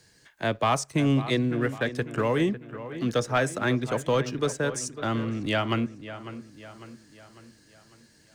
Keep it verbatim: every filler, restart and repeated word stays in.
Äh, Basking in Reflected Glory. Und das heißt eigentlich auf Deutsch übersetzt, ähm, ja, man